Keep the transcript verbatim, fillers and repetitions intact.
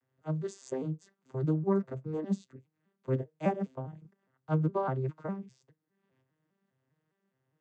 of the saints for the work of ministry, for the edifying of the body of Christ.